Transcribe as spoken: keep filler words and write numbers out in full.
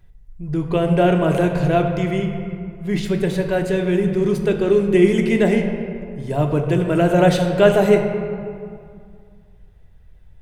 दुकानदार माझा खराब टीव्ही विश्वचषकाच्या वेळी दुरुस्त करून देईल की नाही याबद्दल मला जरा शंकाच आहे.